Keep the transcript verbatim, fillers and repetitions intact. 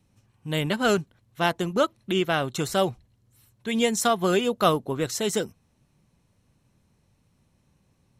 nền nếp hơn và từng bước đi vào chiều sâu. Tuy nhiên so với yêu cầu của việc xây dựng